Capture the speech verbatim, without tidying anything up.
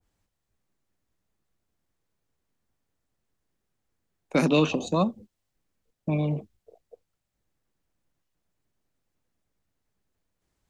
في حداشر صح؟ مم.